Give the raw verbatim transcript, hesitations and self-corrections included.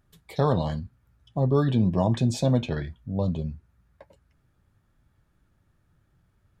Caroline are buried in Brompton Cemetery, London.